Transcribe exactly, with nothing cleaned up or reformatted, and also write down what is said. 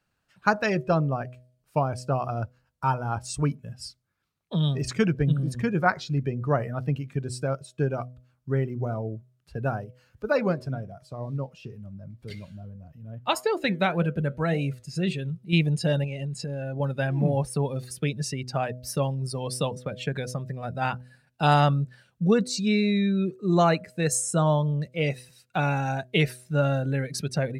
Had they have done like Firestarter a la Sweetness, mm. it could have been. Mm. It could have actually been great, and I think it could have st- stood up really well today. But they weren't to know that, so I'm not shitting on them for not knowing that. You know, I still think that would have been a brave decision, even turning it into one of their mm. more sort of sweetnessy type songs or Salt, Sweat, Sugar, something like that. Um, would you like this song if uh, if the lyrics were totally